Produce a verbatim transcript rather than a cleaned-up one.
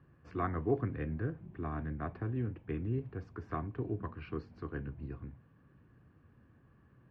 Das lange Wochenende planen Natalie und Benny, das gesamte Obergeschoss zu renovieren.